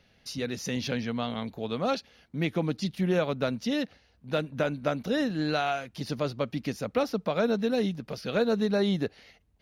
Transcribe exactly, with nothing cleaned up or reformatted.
s'il y a des cinq changements en cours de match, mais comme titulaire d'entier, d'entrée, qui ne se fasse pas piquer sa place par Reine Adélaïde. Parce que Reine Adélaïde